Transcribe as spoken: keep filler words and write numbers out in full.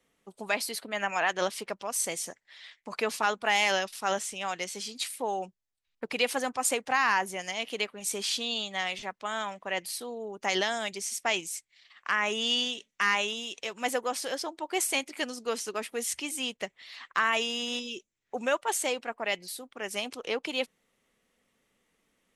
Eu converso isso com minha namorada, ela fica possessa. Porque eu falo pra ela, eu falo assim, olha, se a gente for, eu queria fazer um passeio pra Ásia, né? Eu queria conhecer China, Japão, Coreia do Sul, Tailândia, esses países. Aí, aí, eu- mas eu gosto, eu sou um pouco excêntrica nos gostos, eu gosto de coisa esquisita. Aí, o meu passeio pra Coreia do Sul, por exemplo, eu queria